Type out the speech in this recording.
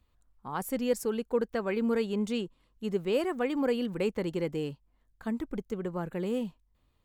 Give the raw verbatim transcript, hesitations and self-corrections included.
ஆசிரியர் சொல்லிக் கொடுத்த வழிமுறையின்றி இது வேற வழிமுறையில் விடை தருகிறதே, கண்டுபிடித்து விடுவார்களே